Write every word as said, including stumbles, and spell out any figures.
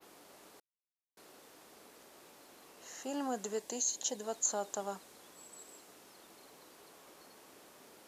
фильмы две тысячи двадцатого